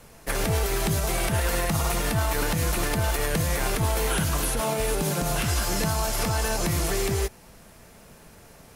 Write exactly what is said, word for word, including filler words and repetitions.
I'm sorry, but uh, now I finally read.